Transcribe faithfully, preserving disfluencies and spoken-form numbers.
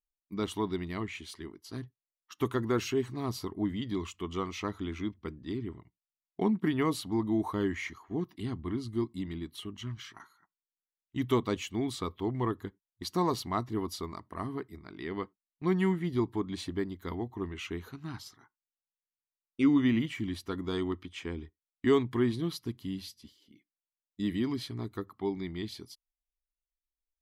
Дошло до меня, о счастливый царь, что когда шейх Наср увидел, что Джаншах лежит под деревом, он принес благоухающих вод и обрызгал ими лицо Джаншаха. И тот очнулся от обморока и стал осматриваться направо и налево, но не увидел подле себя никого, кроме шейха Насра. И увеличились тогда его печали, и он произнес такие стихи. Явилась она, как полный месяц,